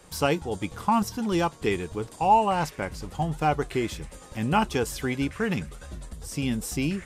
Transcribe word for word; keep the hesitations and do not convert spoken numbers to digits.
The site will be constantly updated with all aspects of home fabrication, and not just three D printing. C N C,